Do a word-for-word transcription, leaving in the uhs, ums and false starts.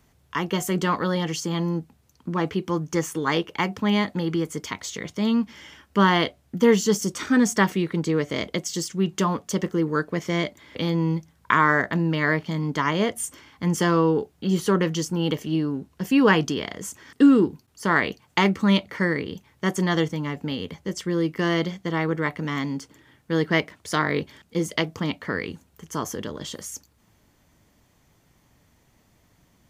I guess I don't really understand why people dislike eggplant. Maybe it's a texture thing, but there's just a ton of stuff you can do with it. It's just we don't typically work with it in our American diets. And so you sort of just need a few a few ideas. Ooh, sorry, eggplant curry. That's another thing I've made that's really good that I would recommend really quick, sorry, is eggplant curry. That's also delicious.